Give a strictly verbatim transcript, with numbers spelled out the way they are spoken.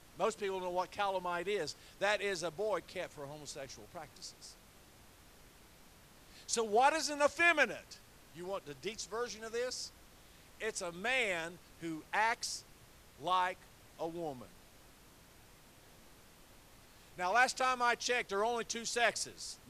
Most people know what calamite is. That is a boy kept for homosexual practices. So what is an effeminate? You want the Dietz version of this? It's a man who acts like a woman. Now, last time I checked, there are only two sexes,